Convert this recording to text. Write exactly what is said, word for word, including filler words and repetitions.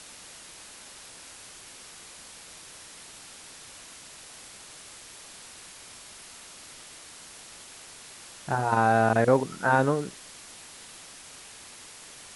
Ah, eu, ah, não,